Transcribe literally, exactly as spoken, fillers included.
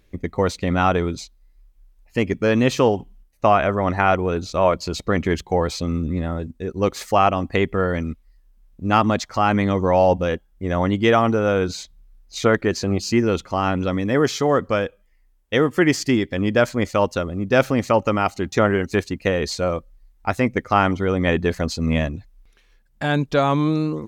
the course came out, it was, I think the initial thought everyone had was, oh, it's a sprinter's course, and you know, it, it looks flat on paper and not much climbing overall. But you know, when you get onto those circuits and you see those climbs, I mean, they were short, but they were pretty steep, and you definitely felt them, and you definitely felt them after two hundred fifty K. So I think the climbs really made a difference in the end. And um,